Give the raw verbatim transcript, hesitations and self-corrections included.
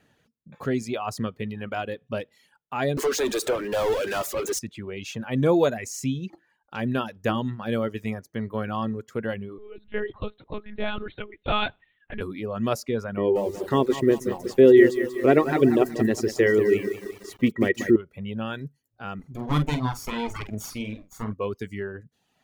crazy awesome opinion about it, but I unfortunately just don't know enough of the situation. I know what I see. I'm not dumb. I know everything that's been going on with Twitter. I knew it was very close to closing down, or so we thought. I know who Elon Musk is. I know all his accomplishments and all his failures, but I don't have enough to necessarily speak my true opinion on. Um, the one thing I'll say is I can see from both of your